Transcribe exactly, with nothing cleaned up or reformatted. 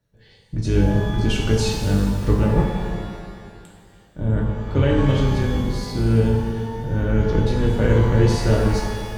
Gdzie, gdzie szukać problemu. Kolejnym narzędziem z rodziny Firebase'a jest